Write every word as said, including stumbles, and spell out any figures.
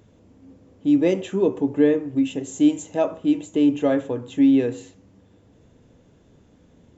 he went through a programme which has since helped him stay dry for three years